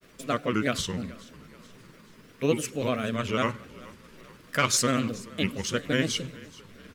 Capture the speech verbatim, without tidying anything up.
da coligação. Todos poderão imaginar, caçando, em consequência,